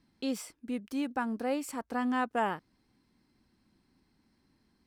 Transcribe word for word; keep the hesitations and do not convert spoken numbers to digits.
इस बिब्दि बांद्राय सात्राङाब्रा.